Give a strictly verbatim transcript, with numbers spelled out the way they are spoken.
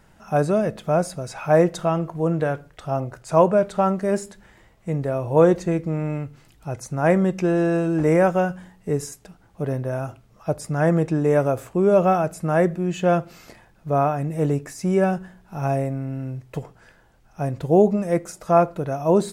Also etwas, was Heiltrank, Wundertrank, Zaubertrank ist. In der heutigen Arzneimittellehre ist, oder in der Arzneimittellehre früherer Arzneibücher, war ein Elixier ein, ein Drogenextrakt oder Aus